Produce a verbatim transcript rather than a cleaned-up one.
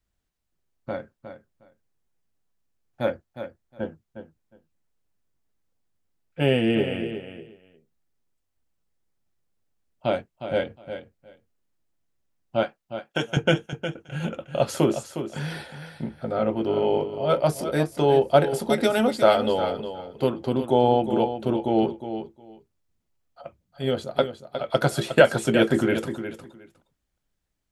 はい、はい、はい、はい、はい、はい。ええ、はい、はい、はい、はい、はい。あ、そうです。あ、なるほど。あ、あそ、えっと、あれ、そこ行っておられましたあの、トル、トルコ風呂、トルコ、あ、言いました。あ、あ赤すり、赤すりやってくれるとこ。